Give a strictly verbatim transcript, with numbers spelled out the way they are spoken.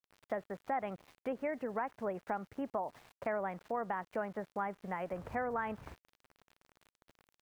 sets the setting to hear directly from people. Caroline Forbach joins us live tonight. And Caroline,